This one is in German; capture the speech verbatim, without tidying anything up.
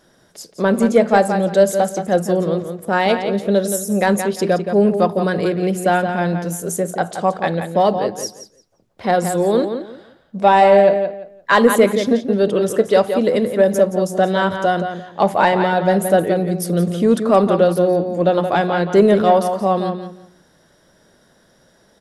Man sieht ja quasi nur das, was die Person uns zeigt. Und ich finde, das ist ein ganz wichtiger Punkt, warum man eben nicht sagen kann, das ist jetzt ad hoc eine Vorbildsperson, weil alles ja geschnitten wird und es gibt ja auch viele Influencer, wo es danach dann auf einmal, wenn es dann irgendwie zu einem Feud kommt oder so, wo dann auf einmal Dinge rauskommen,